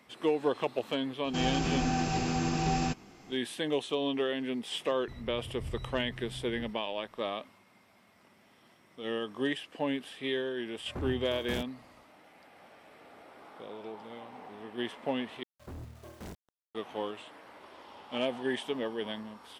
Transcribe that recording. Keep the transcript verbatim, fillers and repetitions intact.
Let's go over a couple things on the engine. The single cylinder engines start best if the crank is sitting about like that. There are grease points here, you just screw that in. That little, there's a grease point here, of course. And I've greased them, everything. It's